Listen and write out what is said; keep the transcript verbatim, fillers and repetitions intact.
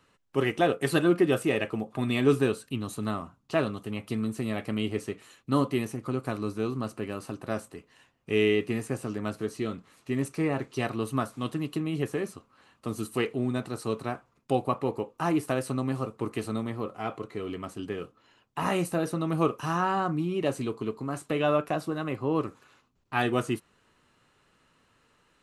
Porque claro, eso era lo que yo hacía, era como ponía los dedos y no sonaba. Claro, no tenía quien me enseñara que me dijese, no, tienes que colocar los dedos más pegados al traste, eh, tienes que hacerle más presión, tienes que arquearlos más. No tenía quien me dijese eso. Entonces fue una tras otra, poco a poco. Ay, esta vez sonó mejor. ¿Por qué sonó mejor? Ah, porque doblé más el dedo. Ay, esta vez sonó mejor. Ah, mira, si lo coloco más pegado acá suena mejor. Algo así.